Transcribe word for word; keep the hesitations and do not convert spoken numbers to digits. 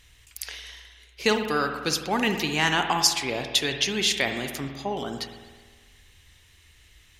Hilberg was born in Vienna, Austria, to a Jewish family from Poland.